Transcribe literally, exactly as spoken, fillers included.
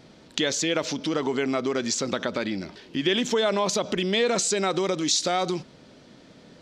que é ser a futura governadora de Santa Catarina. E dele foi a nossa primeira senadora do Estado,